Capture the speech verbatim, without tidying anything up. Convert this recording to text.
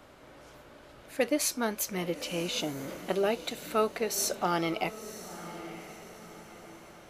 For this month's meditation, I'd like to focus on an